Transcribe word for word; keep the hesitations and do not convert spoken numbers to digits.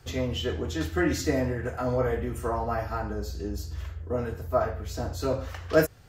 Changed it, which is pretty standard on what I do for all my Hondas, is run at the five percent. So let's